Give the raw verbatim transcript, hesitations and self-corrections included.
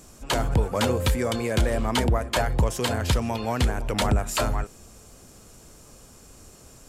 But no fear me a lem, I mean what that cause so now show me on that to my last.